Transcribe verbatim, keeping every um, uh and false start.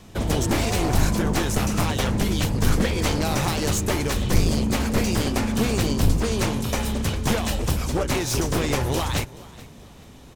Meaning there is a higher being, meaning a higher state of being, meaning, meaning, meaning. Yo, what is your way of life?